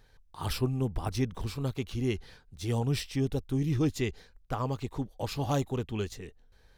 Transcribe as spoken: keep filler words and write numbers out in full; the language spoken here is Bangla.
আসন্ন বাজেট ঘোষণাকে ঘিরে যে অনিশ্চয়তা তৈরি হয়েছে তা আমাকে খুব অসহায় করে তুলেছে।